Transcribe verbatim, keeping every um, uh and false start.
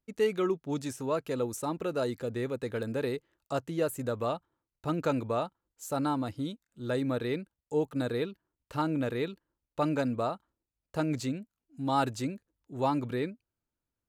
ಮೀತೈಗಳು ಪೂಜಿಸುವ ಕೆಲವು ಸಾಂಪ್ರದಾಯಿಕ ದೇವತೆಗಳೆಂದರೆ ಅತಿಯಾ ಸಿದಬಾ, ಪಖಂಗ್ಬಾ, ಸನಾಮಹಿ, ಲೈಮರೇನ್, ಓಕ್ನರೇಲ್, ಥಾಂಗ್ನರೇಲ್, ಪಂಗನ್ಬಾ, ಥಂಗ್ಜಿಂಗ್, ಮಾರ್ಜಿಂಗ್, ವಾಂಗ್ಬ್ರೇನ್.